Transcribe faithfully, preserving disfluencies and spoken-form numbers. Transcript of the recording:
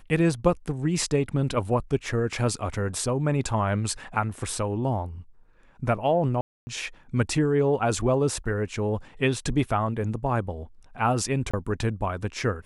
It is but the restatement of what the Church has uttered so many times and for so long, that all knowledge, material as well as spiritual, is to be found in the Bible, as interpreted by the Church.